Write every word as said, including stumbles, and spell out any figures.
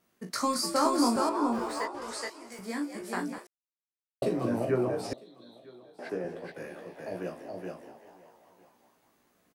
transforme en pour cette quotidien des femmes. Quelle violence c'est être père envers envers